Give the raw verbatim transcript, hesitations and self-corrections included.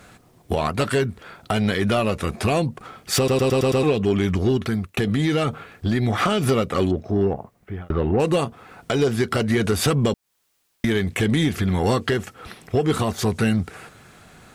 وأعتقد أن إدارة ترامب ستتعرض لضغوط كبيرة لمحاذرة الوقوع في هذا الوضع الذي قد يتسبب كبير في المواقف، وبخاصة